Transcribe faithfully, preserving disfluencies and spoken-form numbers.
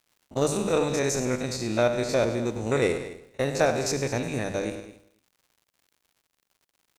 महसूल कर्मचारी संघटनेचे जिल्हाध्यक्ष अरविंद घोंगडे यांच्या अध्यक्षतेखाली घेण्यात आली.